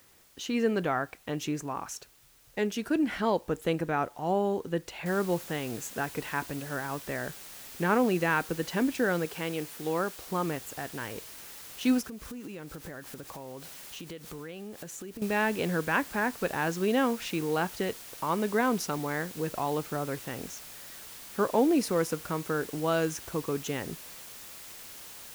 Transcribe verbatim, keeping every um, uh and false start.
She's in the dark and she's lost. And she couldn't help but think about all the terrible things that could happen to her out there. Not only that, but the temperature on the canyon floor plummets at night. She was completely unprepared for the cold. She did bring a sleeping bag in her backpack, but as we know, she left it on the ground somewhere with all of her other things. Her only source of comfort was Coco Gin.